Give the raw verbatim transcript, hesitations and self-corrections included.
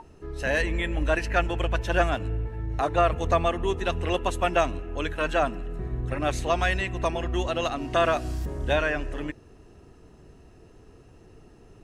Saya ingin menggariskan beberapa cadangan agar Kota Marudu tidak terlepas pandang oleh kerajaan, kerana selama ini Kota Marudu adalah antara daerah yang termiskin.